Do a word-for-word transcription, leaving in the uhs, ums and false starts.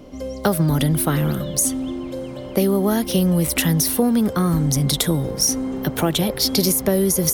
of modern firearms. They were working with transforming arms into tools, a project to dispose of